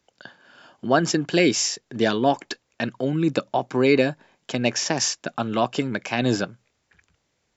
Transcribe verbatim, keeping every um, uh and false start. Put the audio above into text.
Once in place, they are locked and only the operator can access the unlocking mechanism.